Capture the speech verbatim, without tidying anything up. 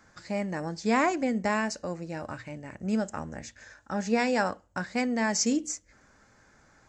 agenda. Want jij bent baas over jouw agenda. Niemand anders. Als jij jouw agenda ziet,